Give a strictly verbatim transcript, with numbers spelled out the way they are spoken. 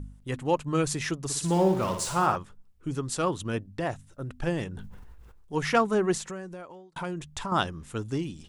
Yet what mercy should the small gods have, who themselves made death and pain? Or shall they restrain their old hound Time for thee?